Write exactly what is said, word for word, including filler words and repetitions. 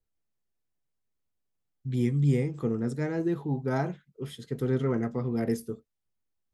Bien, bien, con unas ganas de jugar. Uf, es que tú eres re buena para jugar esto.